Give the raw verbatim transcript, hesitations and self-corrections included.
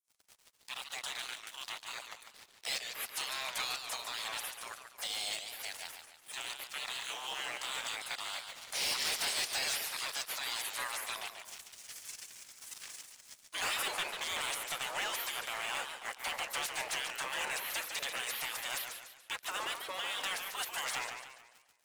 Temperatures can drop to minus fifty degrees Celsius, but the much milder twisters and